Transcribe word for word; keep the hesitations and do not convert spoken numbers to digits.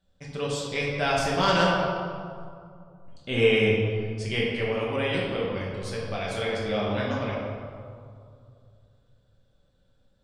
esta semana. Eh, así que qué bueno por ellos, pero pues entonces para eso era que se iba a vacunar, no para